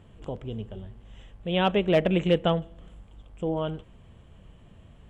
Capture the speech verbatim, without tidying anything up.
Copy निकलना है। मैं यहाँ पे एक लेटर लिख लेता हूँ, सो ऑन